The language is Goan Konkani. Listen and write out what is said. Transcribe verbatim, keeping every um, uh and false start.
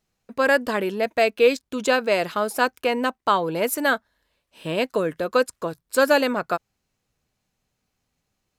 परत धाडिल्लें पॅकेज तुज्या वॅरहावसांत केन्ना पावलेंच ना हें कळटकच कच्च जालें म्हाका.